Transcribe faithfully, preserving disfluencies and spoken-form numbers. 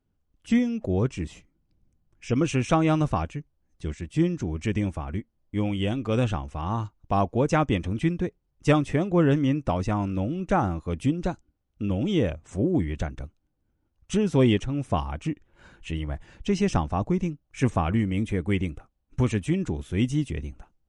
军国秩序。什么是商鞅的法治？就是君主制定法律，用严格的赏罚把国家变成军队，将全国人民导向农战和军战，农业服务于战争。之所以称法治，是因为这些赏罚规定是法律明确规定的，不是君主随机决定的，